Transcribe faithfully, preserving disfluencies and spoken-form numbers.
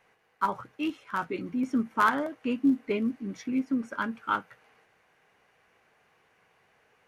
Auch ich habe in diesem Fall gegen den Entschließungsantrag